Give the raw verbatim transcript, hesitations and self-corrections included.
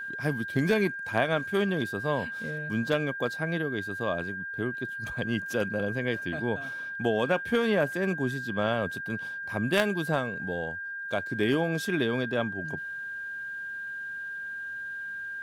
굉장히 다양한 표현력이 있어서 예. 문장력과 창의력에 있어서 아직 배울 게 좀 많이 있지 않나라는 생각이 들고 뭐 워낙 표현이야 센 곳이지만 어쨌든 담대한 구상 뭐 그러니까 그 내용 실 내용에 대한 보고